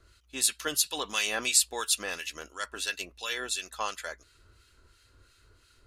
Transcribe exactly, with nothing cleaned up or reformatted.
He is a principal at Miami Sports Management, representing players in contract.